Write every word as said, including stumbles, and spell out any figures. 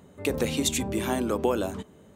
Get the history behind Lobola